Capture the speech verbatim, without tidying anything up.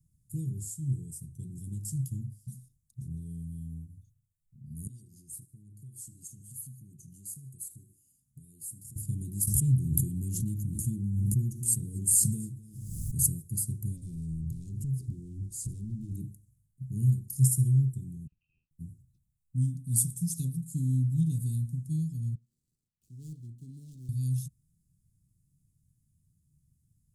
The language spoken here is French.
Pleurs aussi, euh, ça peut être dramatique. Hein. Euh, moi, je ne sais pas encore si les scientifiques ont étudié ça parce que bah, ils sont très fermés d'esprit. Donc, euh, imaginez qu'une, une plante puisse avoir le sida, bah, ça leur passerait pas euh, par la tête. Mais c'est vraiment des, voilà, très sérieux comme. Euh, oui, et surtout, je t'avoue que lui, il avait un peu peur, euh, tu vois, de comment elle réagit.